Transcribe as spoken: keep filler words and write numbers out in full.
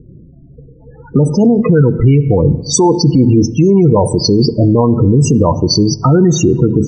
Lieutenant Colonel Pierpoint sought to give his junior officers and non-commissioned officers ownership of the